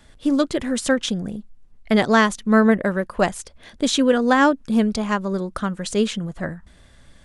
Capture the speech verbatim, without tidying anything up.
He looked at her searchingly, and at last murmured a request that she would allow him to have a little conversation with her.